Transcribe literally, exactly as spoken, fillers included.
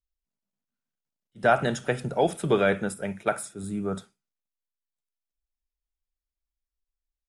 Die Daten entsprechend aufzubereiten, ist ein Klacks für Siebert.